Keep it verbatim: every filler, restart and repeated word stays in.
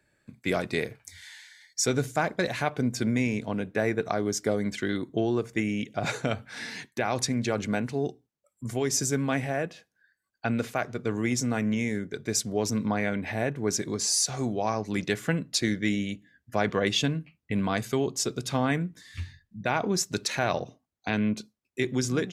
the idea. So the fact that it happened to me on a day that I was going through all of the uh, doubting, judgmental voices in my head, and the fact that the reason I knew that this wasn't my own head was it was so wildly different to the vibration in my thoughts at the time, that was the tell. And it was literally